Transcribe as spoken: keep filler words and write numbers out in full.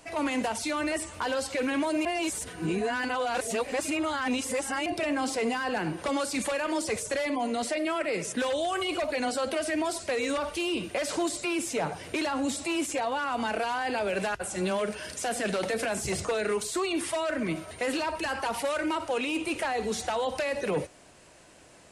Recomendaciones a los que no hemos ni, ni dan a darse vecino ni se siempre nos señalan como si fuéramos extremos. No, señores, lo único que nosotros hemos pedido aquí es justicia, y la justicia va amarrada de la verdad. Señor sacerdote Francisco de Rux, su informe es la plataforma política de Gustavo Petro.